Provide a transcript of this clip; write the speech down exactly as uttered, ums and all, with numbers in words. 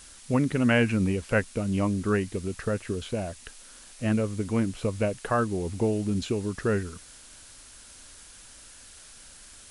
One can imagine the effect on young Drake of the treacherous act, and of the glimpse of that cargo of gold and silver treasure.